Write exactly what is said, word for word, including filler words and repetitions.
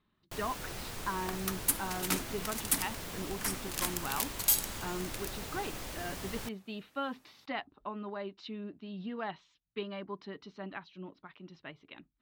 docked and um, did a bunch of tests, and all seems to have gone well, um, which is great. Uh, so this is the first step on the way to the U S being able to, to send astronauts back into space again.